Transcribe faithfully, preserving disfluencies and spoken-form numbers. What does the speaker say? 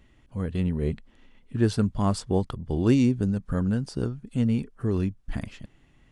or at any rate, it is impossible to believe in the permanence of any early passion.